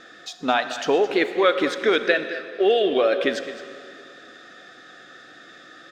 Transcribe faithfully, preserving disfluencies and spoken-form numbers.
Tonight's talk, if work is good, then all work is good.